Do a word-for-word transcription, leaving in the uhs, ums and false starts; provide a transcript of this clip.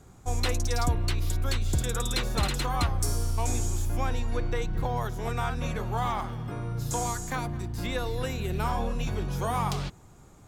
Don't make it out these streets, shit, at least I tried. Homies was funny with they cars when I need a ride. So I copped the G L E and I don't even drive.